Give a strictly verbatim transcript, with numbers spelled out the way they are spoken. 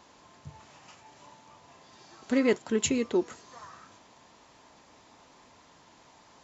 привет включи ютуб